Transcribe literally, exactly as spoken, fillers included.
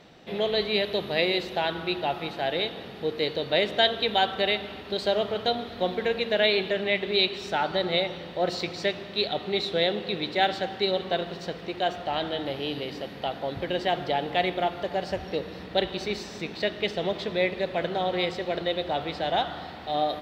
Technology है तो भय स्थान भी काफ़ी सारे होते हैं। तो भय स्थान की बात करें तो सर्वप्रथम कंप्यूटर की तरह इंटरनेट भी एक साधन है और शिक्षक की अपनी स्वयं की विचार शक्ति और तर्क शक्ति का स्थान नहीं ले सकता। कंप्यूटर से आप जानकारी प्राप्त कर सकते हो, पर किसी शिक्षक के समक्ष बैठ कर पढ़ना और ऐसे पढ़ने में काफ़ी सारा